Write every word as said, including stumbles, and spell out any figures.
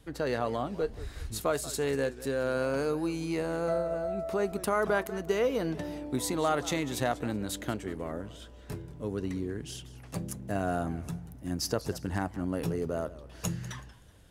I won't tell you how long, but suffice to say that uh, we uh, played guitar back in the day, and we've seen a lot of changes happen in this country of ours over the years, um, and stuff that's been happening lately about